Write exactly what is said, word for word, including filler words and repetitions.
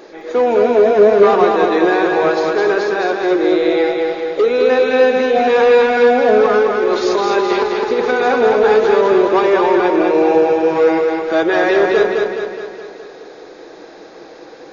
ثم رددناه أسفل سافلين إلا الذين آمنوا وعملوا الصالحات فلهم أجر غير ممنون. فما يكذب